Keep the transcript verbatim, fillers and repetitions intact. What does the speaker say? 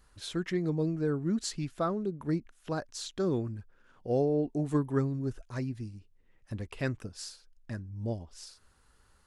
Searching among their roots, he found a great flat stone, all overgrown with ivy and acanthus and moss.